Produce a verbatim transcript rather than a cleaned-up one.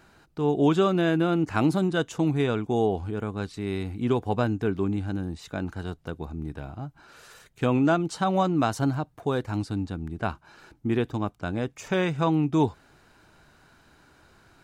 또 오전에는 당선자 총회 열고 여러 가지 일 호 법안들 논의하는 시간 가졌다고 합니다. 경남 창원 마산 하포의 당선자입니다. 미래통합당의 최형두